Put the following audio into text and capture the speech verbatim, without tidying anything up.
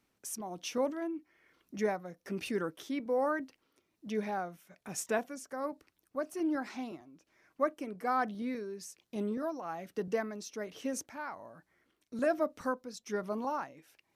small children? Do you have a computer keyboard? Do you have a stethoscope? What's in your hand? What can God use in your life to demonstrate His power? Live a purpose-driven life.